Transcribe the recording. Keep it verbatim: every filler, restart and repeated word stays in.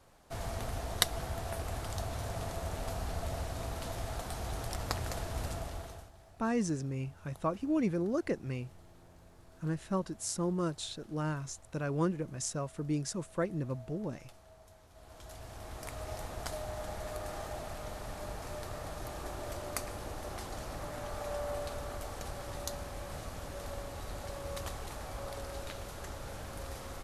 Despises me. I thought he won't even look at me. And I felt it so much at last that I wondered at myself for being so frightened of a boy.